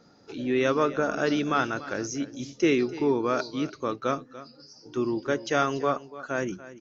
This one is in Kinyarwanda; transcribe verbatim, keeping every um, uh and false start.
iyo yabaga ari imanakazi iteye ubwoba yitwaga duruga cyangwa kali.